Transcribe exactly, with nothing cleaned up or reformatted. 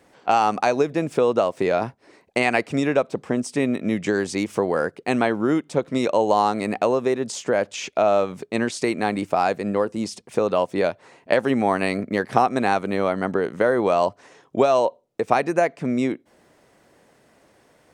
Um, I lived in Philadelphia, and I commuted up to Princeton, New Jersey for work, and my route took me along an elevated stretch of Interstate ninety-five in Northeast Philadelphia every morning near Cottman Avenue. I remember it very well. Well, if I did that commute